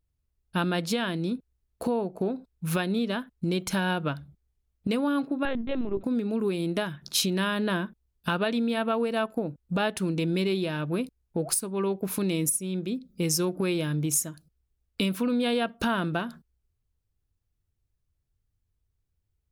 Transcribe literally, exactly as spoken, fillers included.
amajaani, kooko, vanira ne taaba. Newankubadde mu lukumi mu lwenda kinaana abalimi abawerako baatunda emmere yaabwe okusobola okufuna ensimbi ez'okweyambisa. Enfulumya ya ppamba